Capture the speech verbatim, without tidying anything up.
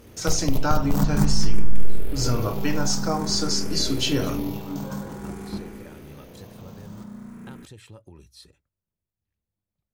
Está sentado em um travesseiro, usando apenas calças e sutiã. A přešla ulici.